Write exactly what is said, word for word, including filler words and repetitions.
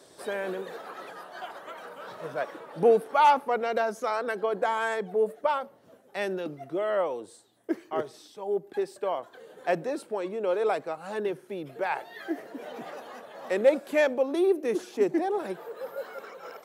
Saying him. It's like, boof bop, another son I go die, boof bop. And the girls are so pissed off. At this point, you know, they're like a hundred feet back. And they can't believe this shit. They're like,